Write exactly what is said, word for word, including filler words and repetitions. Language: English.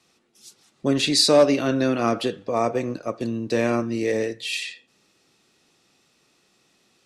When she saw the unknown object bobbing up and down the edge.